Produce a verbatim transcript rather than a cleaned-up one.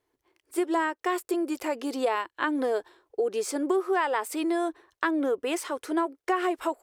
जेब्ला कास्टिं दिथागिरिया आंनो अ'डिशनबो होआलासैनो आंनो बे सावथुनाव गाहाय फावखौ